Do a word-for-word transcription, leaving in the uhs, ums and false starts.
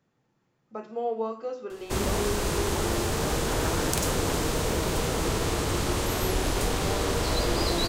But more workers were laid off.